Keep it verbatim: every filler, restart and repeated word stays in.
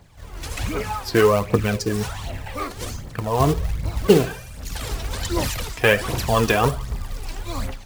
to uh, prevent him. Come on. Okay, that's one down.